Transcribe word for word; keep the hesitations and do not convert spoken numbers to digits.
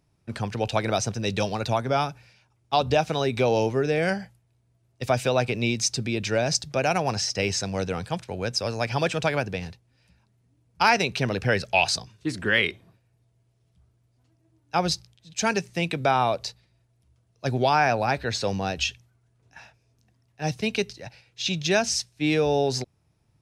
uncomfortable talking about something they don't want to talk about, I'll definitely go over there if I feel like it needs to be addressed, but I don't want to stay somewhere they're uncomfortable with. So I was like, how much you want to talk about the band? I think Kimberly Perry's awesome. She's great. I was trying to think about like why I like her so much. And I think it, she just feels